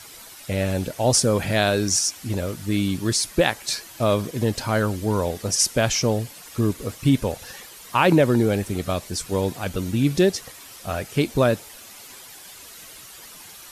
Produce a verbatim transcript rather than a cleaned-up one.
and also has, you know, the respect of an entire world, a special group of people. I never knew anything about this world. I believed it. Uh, Kate Blanchett